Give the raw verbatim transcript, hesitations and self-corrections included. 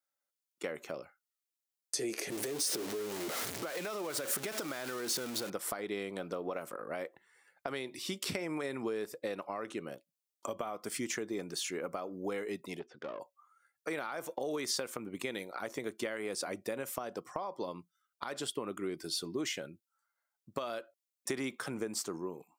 Gary Keller. Did he convince the room? Right. In other words, like, forget the mannerisms and the fighting and the whatever, right? I mean, he came in with an argument about the future of the industry, about where it needed to go. You know, I've always said from the beginning, I think that Gary has identified the problem. I just don't agree with the solution. But did he convince the room?